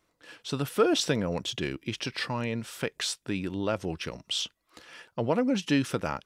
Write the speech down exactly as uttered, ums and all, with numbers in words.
So the first thing I want to do is to try and fix the level jumps. And what I'm going to do for that